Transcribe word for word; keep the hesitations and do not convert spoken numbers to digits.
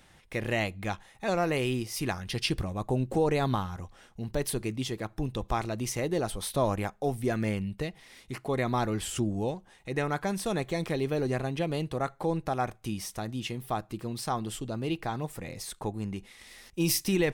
che regga, e allora lei si lancia e ci prova con Cuore amaro, un pezzo che dice che appunto parla di sé e della sua storia. Ovviamente il cuore amaro è il suo, ed è una canzone che anche a livello di arrangiamento racconta l'artista, dice infatti che è un sound sudamericano fresco, quindi in stile